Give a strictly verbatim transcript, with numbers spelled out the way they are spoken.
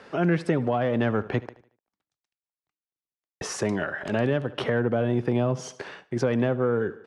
I understand why I never picked a singer, and I never cared about anything else. So I never